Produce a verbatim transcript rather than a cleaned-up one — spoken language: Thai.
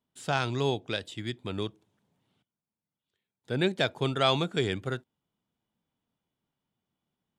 สร้างโลกและชีวิตมนุษย์แต่เนื่องจากคนเราไม่เคยเห็นพระ